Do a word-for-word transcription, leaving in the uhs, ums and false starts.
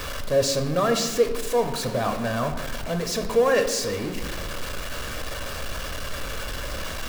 There's some nice thick fogs about now, and it's a quiet sea.